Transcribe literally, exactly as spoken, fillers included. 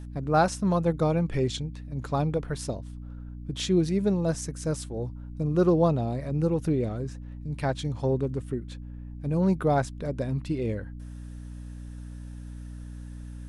At last the mother got impatient and climbed up herself, but she was even less successful than Little One-Eye and Little Three-Eyes in catching hold of the fruit, and only grasped at the empty air.